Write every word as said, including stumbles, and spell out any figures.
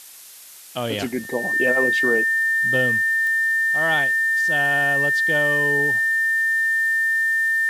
Oh, That's yeah. That's a good call. Yeah, that looks great. Boom. All right. Uh, let's go